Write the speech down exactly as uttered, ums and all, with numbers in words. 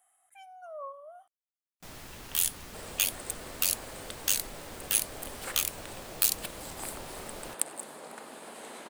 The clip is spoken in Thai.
จริงเหรอ